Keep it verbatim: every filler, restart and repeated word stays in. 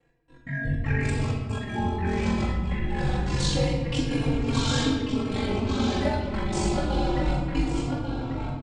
Check it.